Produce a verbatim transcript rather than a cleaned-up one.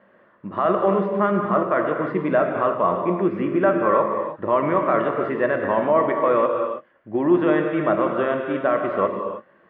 ভাল অনুষ্ঠান ভাল কাৰ্যসূচীবিলাক ভাল পাওঁ, কিন্তু যিবিলাক ধৰক ধৰ্মীয় কাৰ্যসূচী যেনে ধৰ্মৰ বিষয়ত গুৰু জয়ন্তী, মাধৱ জয়ন্তী, তাৰপিছত